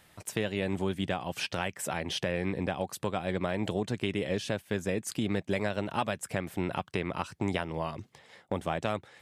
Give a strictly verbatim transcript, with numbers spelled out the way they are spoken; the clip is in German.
Weihnachtsferien wohl wieder auf Streiks einstellen. In der Augsburger Allgemeinen drohte G D L-Chef Weselski mit längeren Arbeitskämpfen ab dem achten Januar. Und weiter,